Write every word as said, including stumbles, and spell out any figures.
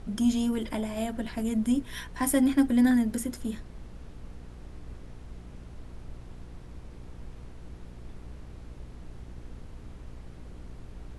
الدي جي والالعاب والحاجات دي، حاسه ان احنا كلنا هنتبسط فيها.